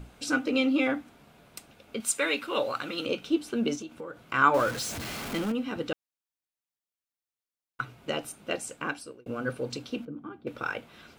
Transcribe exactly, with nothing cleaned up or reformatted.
something in here. It's very cool. I mean, it keeps them busy for hours. And when you have a dog, that's that's absolutely wonderful to keep them occupied.